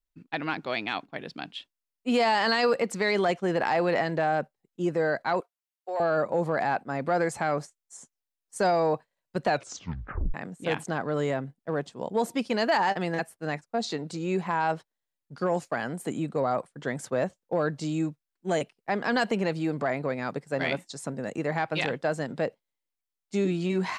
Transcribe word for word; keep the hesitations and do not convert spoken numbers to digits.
I'm not going out quite as much. Yeah, and I it's very likely that I would end up either out or over at my brother's house. So, but that's time. So yeah. It's not really a, a ritual. Well, speaking of that, I mean, that's the next question. Do you have girlfriends that you go out for drinks with, or do you like, I'm I'm not thinking of you and Brian going out because I know right. that's just something that either happens yeah. or it doesn't, but do you